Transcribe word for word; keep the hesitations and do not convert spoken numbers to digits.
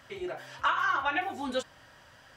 Ah, vane mubvunzo